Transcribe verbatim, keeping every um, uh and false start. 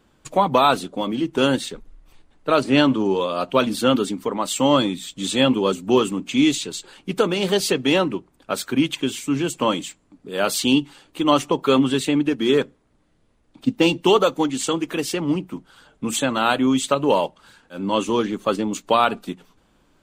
com a base, com a militância, trazendo, atualizando as informações, dizendo as boas notícias e também recebendo as críticas e sugestões. É assim que nós tocamos esse M D B, que tem toda a condição de crescer muito no cenário estadual. Nós hoje fazemos parte